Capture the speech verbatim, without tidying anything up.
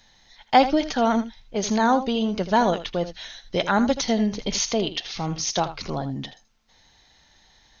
Eglinton is now being developed with the Amberton estate from Stockland.